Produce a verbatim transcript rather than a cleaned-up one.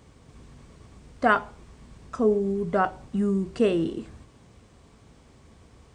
dot co dot U K